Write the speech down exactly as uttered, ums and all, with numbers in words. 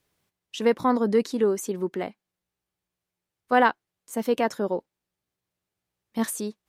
Je vais prendre deux kilos, s'il vous plaît. Voilà, ça fait quatre euros. Merci.